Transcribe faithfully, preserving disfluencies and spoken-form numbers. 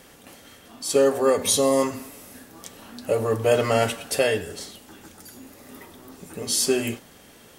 Serve her up some over a bed of mashed potatoes. You can see